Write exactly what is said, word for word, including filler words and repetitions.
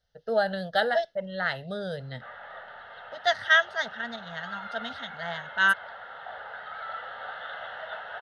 ตัวหนึ่งก็ละเอ้ยเป็นหลายหมื่นน่ะอุ๊ยแต่ข้ามสายพันธุ์อย่างเงี้ยน้องจะไม่แข็งแรงเปล่า